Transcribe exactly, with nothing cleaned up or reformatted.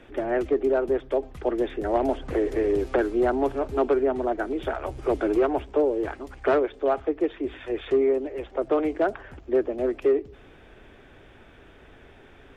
Tener que tirar de stock porque si no, vamos, eh, eh, perdíamos, no, no perdíamos la camisa, lo, lo perdíamos todo ya, ¿no? Claro, esto hace que si se sigue esta tónica de tener que